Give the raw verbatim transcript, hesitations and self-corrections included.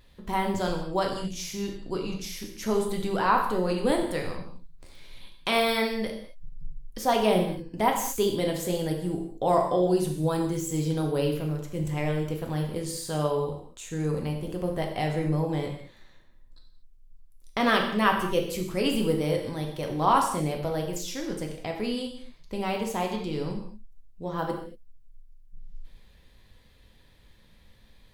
Depends on what you choose, what you cho- chose to do after what you went through. And so again, that statement of saying like you are always one decision away from an entirely different life is so true. And I think about that every moment. And not, not to get too crazy with it and like get lost in it, but like it's true. It's like everything I decide to do will have a